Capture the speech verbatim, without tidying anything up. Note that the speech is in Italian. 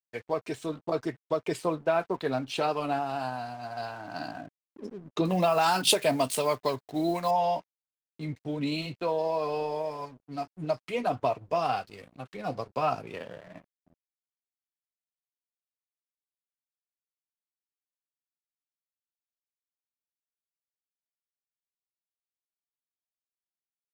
e qualche, sol- qualche- qualche soldato che lanciava una con una lancia che ammazzava qualcuno impunito, una, una piena barbarie, una piena barbarie.